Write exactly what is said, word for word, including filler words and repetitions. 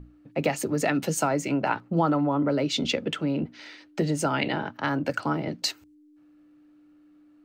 I guess it was emphasizing that one-on-one relationship between the designer and the client.